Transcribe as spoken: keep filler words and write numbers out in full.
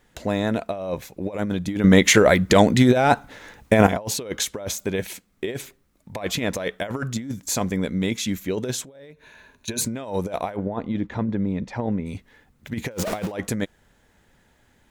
plan of what I'm going to do to make sure I don't do that. And I also express that if, if by chance I ever do something that makes you feel this way, just know that I want you to come to me and tell me, because I'd like to make